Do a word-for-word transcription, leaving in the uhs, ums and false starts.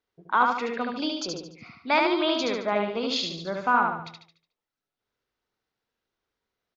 After completing, many major violations were found.